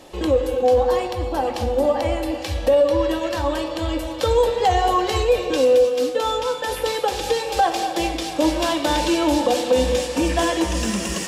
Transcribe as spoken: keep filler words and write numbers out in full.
tưởng của anh và của em đâu đâu nào anh ơi, tốt leo lý tưởng đó ta xây bằng duyên bằng tình, không ai mà yêu bằng mình khi ta đứng